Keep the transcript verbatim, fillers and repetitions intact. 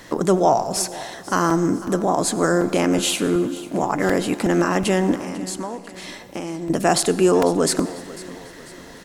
the walls. Um, the walls were damaged through water, as you can imagine, and smoke, and the vestibule was completely